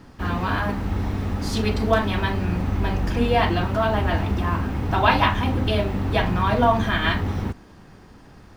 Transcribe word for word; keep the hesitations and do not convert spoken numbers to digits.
ว่าชีวิตทุกวันนี้มันมันเครียดแล้วก็อะไรหลายๆอย่างแต่ว่าอยากให้คุณเอมอย่างน้อยลองหา